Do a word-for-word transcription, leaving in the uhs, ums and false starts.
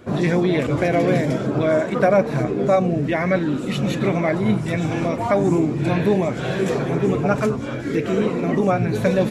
الجهويه القيروان واداراتها قاموا بعمل نشكرهم عليه، لانهم طوروا منظومه منظومه نقل ذكيه، منظومه نستناو